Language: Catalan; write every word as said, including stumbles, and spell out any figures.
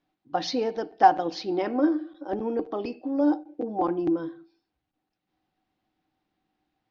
Va ser adaptada al cinema en una pel·lícula homònima.